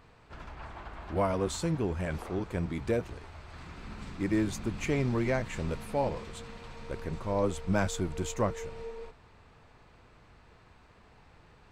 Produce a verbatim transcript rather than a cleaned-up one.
While a single handful can be deadly, it is the chain reaction that follows that can cause massive destruction.